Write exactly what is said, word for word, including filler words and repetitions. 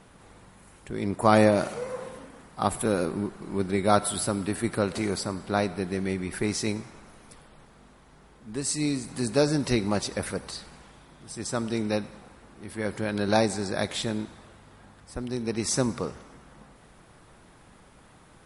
to inquire after with regards to some difficulty or some plight that they may be facing. This is this doesn't take much effort. This is something that, if you have to analyze this action, something that is simple.